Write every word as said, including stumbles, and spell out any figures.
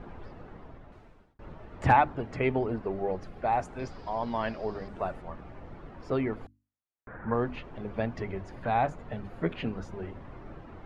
Tap the Table is the world's fastest online ordering platform. Sell your merch and event tickets fast and frictionlessly